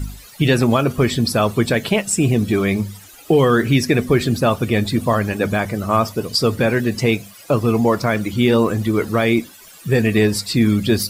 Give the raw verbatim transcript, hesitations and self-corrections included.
he doesn't want to push himself, which I can't see him doing, or he's going to push himself again too far and end up back in the hospital. So better to take a little more time to heal and do it right than it is to just